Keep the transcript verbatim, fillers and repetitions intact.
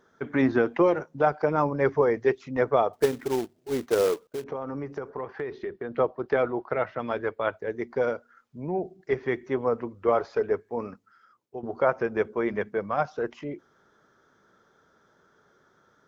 Prinzător, dacă n-au nevoie de cineva pentru, uite, pentru o anumită profesie, pentru a putea lucra așa mai departe. Adică nu efectiv mă duc doar să le pun o bucată de pâine pe masă, ci